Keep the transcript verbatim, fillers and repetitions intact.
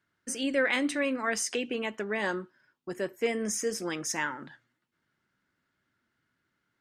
It was either entering or escaping at the rim with a thin sizzling sound.